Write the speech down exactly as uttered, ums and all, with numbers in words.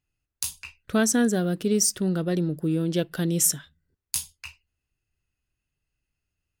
Twasanze abakirisitu nga bali mu kuyonja kkanisa.